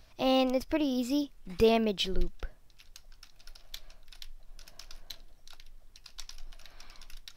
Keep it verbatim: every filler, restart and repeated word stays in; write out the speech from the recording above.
And it's pretty easy. Damage loop.